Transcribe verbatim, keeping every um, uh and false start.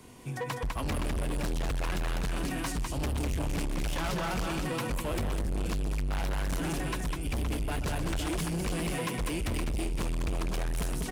ọmọ mi lọ ní ọjà kànáà ọmọ tó ṣọ́ mi fi ṣáwá mi lọ fọlọ́ mi balance ìdílé bàtà ló ṣe fún ẹ.